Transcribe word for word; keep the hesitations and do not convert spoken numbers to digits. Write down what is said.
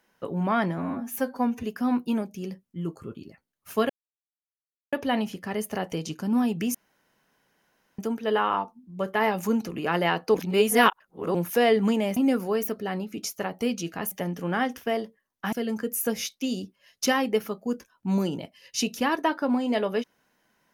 umană să complicăm inutil lucrurile. Fără planificare strategică nu ai business. Se întâmplă la bătaia vântului, aleator, un fel, mâine ai nevoie să planifici strategic asta într-un alt fel, astfel încât să știi ce ai de făcut mâine. Și chiar dacă mâine lovești